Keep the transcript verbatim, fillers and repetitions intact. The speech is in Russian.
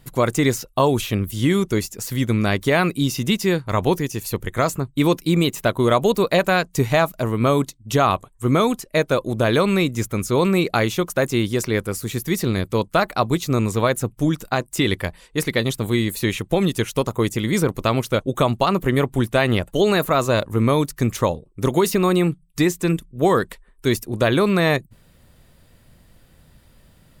в квартире с Ocean View, то есть с видом на океан, и сидите, работаете, все прекрасно. И вот иметь такую работу — это to have a remote job. Remote — это удаленный, дистанционный, а еще, кстати, если это существительное, то так обычно называется пульт от телека. Если, конечно, вы все еще помните, что такое телевизор, потому что у компа, например, пульта нет. Полная фраза remote control. Другой синоним — distant work, то есть удаленная